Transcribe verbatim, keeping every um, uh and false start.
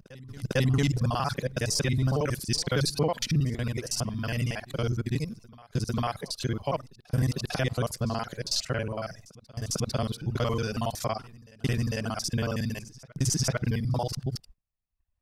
the market guessing if this goes to auction, you're going to get some maniac overbidding because the market's too hot. And need to take it off the market straight away. And sometimes we'll go with an offer, get in there nice and early. And this has happened in multiple